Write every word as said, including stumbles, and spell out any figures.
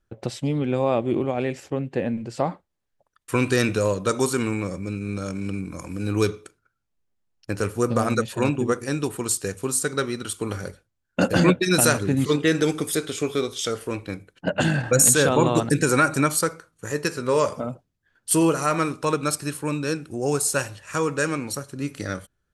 التصميم اللي هو بيقولوا عليه الفرونت اند، صح؟ فرونت اند، اه ده جزء من من من من الويب. انت الويب تمام، عندك ماشي، فرونت هبتدي. وباك اند وفول ستاك. فول ستاك ده بيدرس كل حاجه. الفرونت اند انا سهل، هبتدي. الفرونت اند ممكن في ست شهور تقدر تشتغل فرونت اند. ان بس شاء الله. برضو انا انت زنقت نفسك في حته اللي هو اه سوق العمل طالب ناس كتير فرونت اند وهو السهل. حاول دايما، نصيحتي ليك يعني